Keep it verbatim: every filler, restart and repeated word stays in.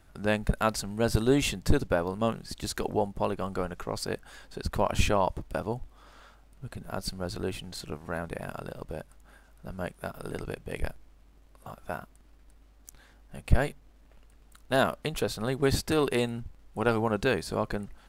then can add some resolution to the bevel. At the moment it's just got one polygon going across it, so it's quite a sharp bevel. We can add some resolution, sort of round it out a little bit, and then make that a little bit bigger, like that. Okay. Now, interestingly, we're still in whatever we want to do, so I can